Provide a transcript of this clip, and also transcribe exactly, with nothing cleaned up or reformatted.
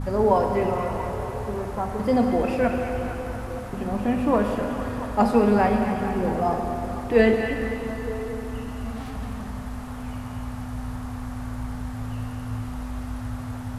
给了我这个就是法国建的博士，就只能升硕士，啊，所以我就来英国读博了。对。